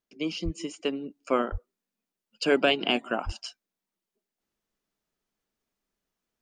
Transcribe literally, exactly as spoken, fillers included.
Ignition system for turbine aircraft.